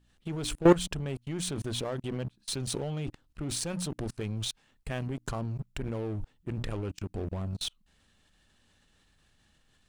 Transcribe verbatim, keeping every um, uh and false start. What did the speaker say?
He was forced to make use of this argument, since only through sensible things can we come to know intelligible ones.